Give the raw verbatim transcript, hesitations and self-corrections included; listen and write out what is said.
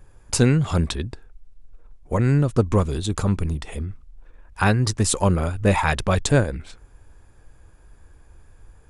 Hutton hunted. One of the brothers accompanied him, and this honour they had by turns.